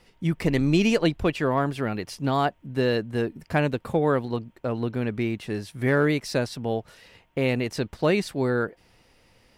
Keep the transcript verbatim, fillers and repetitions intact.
you can immediately put your arms around it. It's not the, the kind of the core of uh, Laguna Beach is very accessible, and it's a place where